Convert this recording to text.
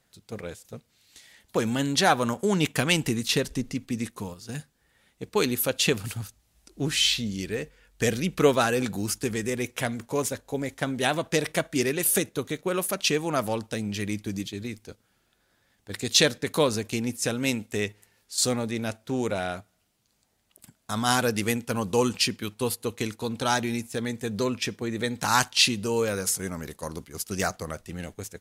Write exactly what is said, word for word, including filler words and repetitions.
tutto il resto, poi mangiavano unicamente di certi tipi di cose e poi li facevano uscire per riprovare il gusto e vedere cam- cosa, come cambiava, per capire l'effetto che quello faceva una volta ingerito e digerito. Perché certe cose che inizialmente sono di natura amara diventano dolci, piuttosto che il contrario, inizialmente dolce poi diventa acido, e adesso io non mi ricordo più, ho studiato un attimino queste